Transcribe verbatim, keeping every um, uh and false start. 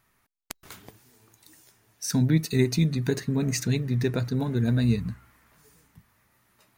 Son but est l'étude du patrimoine historique du département de la Mayenne.